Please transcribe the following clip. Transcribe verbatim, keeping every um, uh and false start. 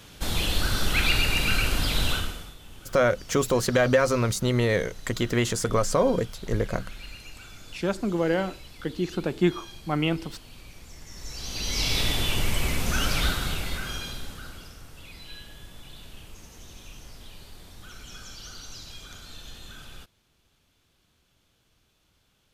Чувствовал себя обязанным с ними какие-то вещи согласовывать или как? Честно говоря, каких-то таких моментов.